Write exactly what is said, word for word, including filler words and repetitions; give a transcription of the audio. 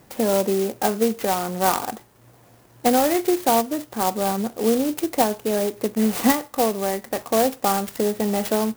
utility of the drawn rod. In order to solve this problem, we need to calculate the percent cold work that corresponds to this initial